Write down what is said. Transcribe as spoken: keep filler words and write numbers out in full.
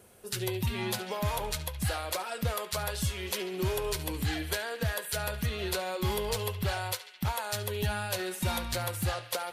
Drink do bom, sabadão partir de novo, vivendo essa vida louca. A minha ressaca só tá